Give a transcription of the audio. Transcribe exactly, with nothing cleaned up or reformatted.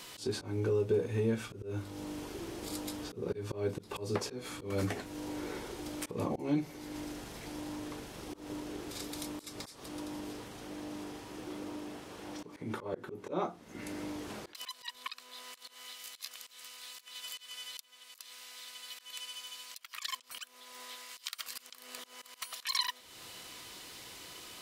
this angle a bit here for the so that I avoid the positive when I put that one in. It's looking quite good, that.